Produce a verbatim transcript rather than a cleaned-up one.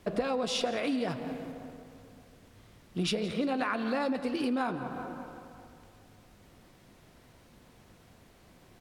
الفتاوى الشرعية لشيخنا العلامة الإمام